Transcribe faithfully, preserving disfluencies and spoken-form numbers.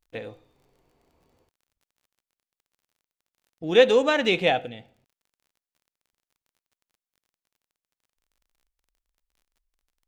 रहे हो? पूरे दो बार देखे आपने?